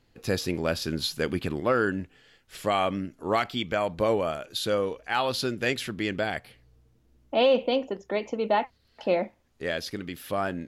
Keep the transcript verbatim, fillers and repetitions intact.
testing lessons that we can learn from Rocky Balboa. So, Allison, thanks for being back. Hey, thanks. It's great to be back here. Yeah, it's going to be fun.